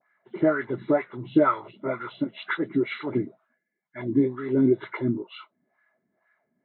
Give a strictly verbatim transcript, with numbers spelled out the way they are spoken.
carried the freight themselves over such treacherous footing, and then reloaded the camels.